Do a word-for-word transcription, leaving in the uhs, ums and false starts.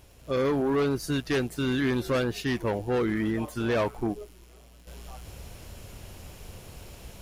而无论是建置运算系统或语音资料库